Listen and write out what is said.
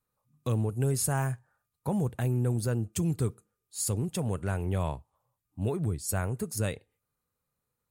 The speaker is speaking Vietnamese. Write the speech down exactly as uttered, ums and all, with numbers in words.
Ở một nơi xa, có một anh nông dân trung thực sống trong một làng nhỏ. Mỗi buổi sáng thức dậy,